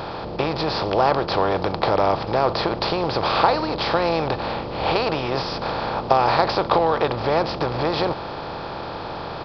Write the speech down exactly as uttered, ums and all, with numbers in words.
Aegis and Laboratory have been cut off. Now two teams of highly trained Hades, uh, Hexacore Advanced Division